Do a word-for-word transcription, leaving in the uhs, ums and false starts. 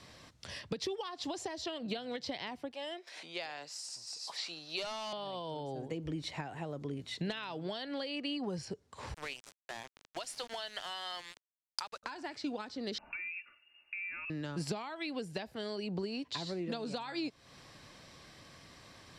But you watch, what's that show, Young, Rich, and African? Yes. Yo. They bleach, hella bleach. Nah, one lady was crazy. What's the one, um, I, I was actually watching this. No. Zari was definitely bleached. I really don't no, Zari.